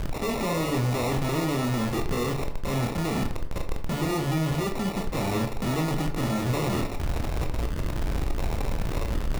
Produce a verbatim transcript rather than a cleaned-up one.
There have been different supplies limited to these orders.